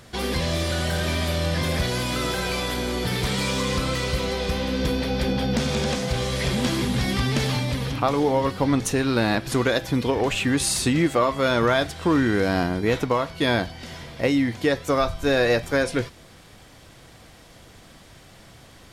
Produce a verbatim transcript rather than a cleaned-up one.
Hallo og velkommen til episode ett hundre tjuesju av Rad Crew. Vi er tilbake en uke etter at E tre er slutt.